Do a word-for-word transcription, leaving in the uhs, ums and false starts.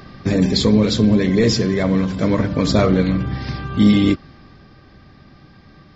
Gente, somos, somos la iglesia, digamos, los que estamos responsables, ¿no? Y